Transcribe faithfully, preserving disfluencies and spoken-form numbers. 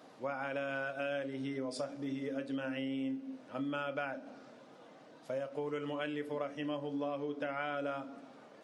وعلى آله وصحبه أجمعين. أما بعد، فيقول المؤلف رحمه الله تعالى: